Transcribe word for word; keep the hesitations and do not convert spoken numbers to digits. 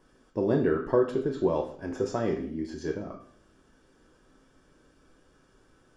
The lender parts with his wealth and society uses it up.